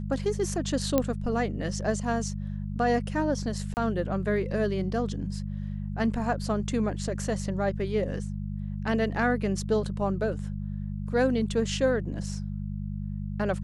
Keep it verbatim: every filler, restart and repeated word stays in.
But his is such a sort of politeness as has, by a callousness founded on very early indulgence, and perhaps on too much success in riper years, and an arrogance built upon both, grown into assuredness. And of